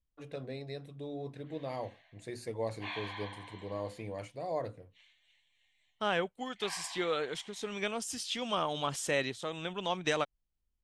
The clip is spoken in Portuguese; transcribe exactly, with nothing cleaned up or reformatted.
também dentro do tribunal. Não sei se você gosta de coisa dentro do tribunal assim, eu acho da hora, cara. Ah, eu curto assistir. Eu acho que, se eu não me engano, eu assisti uma, uma série, só não lembro o nome dela.